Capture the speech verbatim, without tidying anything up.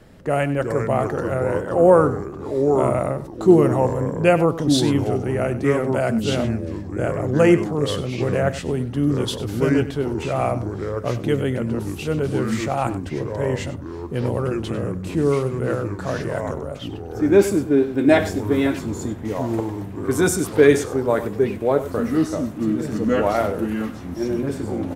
Guy Knickerbocker uh, or, or uh, Couenhoven never conceived of the idea back then that a layperson would actually do this definitive job of giving a definitive shock to a patient in order to cure their cardiac arrest. See, this is the, the next advance in C P R, because this is basically like a big blood pressure cuff. See, this is a bladder, and then this is an